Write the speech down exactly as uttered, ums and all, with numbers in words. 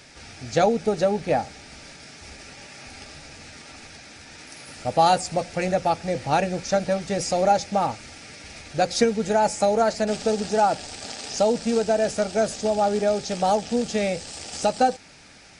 जऊ तो जऊ क्या? કપાસ મગફળીના પાકને ભારે નુકસાન થયું છે સૌરાષ્ટ્રમાં. દક્ષિણ ગુજરાત, સૌરાષ્ટ્ર અને ઉત્તર ગુજરાત સૌથી વધારે અસરગ્રસ્ત જોવામાં આવી રહ્યો છે. માવઠું છે સતત